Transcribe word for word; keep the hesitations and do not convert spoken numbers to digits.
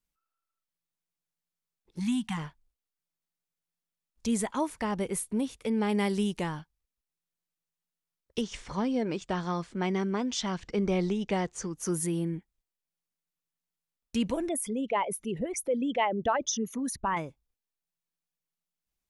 Liga. Diese Aufgabe ist nicht in meiner Liga. Ich freue mich darauf, meiner Mannschaft in der Liga zuzusehen. Die Bundesliga ist die höchste Liga im deutschen Fußball.